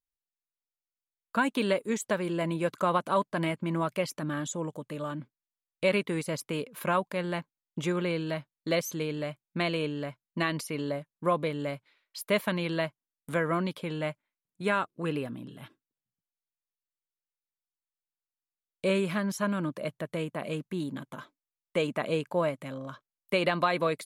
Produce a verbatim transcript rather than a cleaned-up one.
Kaikille ystävilleni, jotka ovat auttaneet minua kestämään sulkutilan. Erityisesti Fraukelle, Julielle, Leslielle, Melille, Nancylle, Robille, Stefanille, Veronicille ja Williamille. Ei hän sanonut, että teitä ei piinata, teitä ei koetella, teidän vaivoiksi